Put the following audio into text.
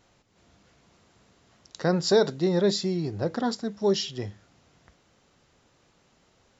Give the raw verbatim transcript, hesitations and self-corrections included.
концерт день россии на красной площади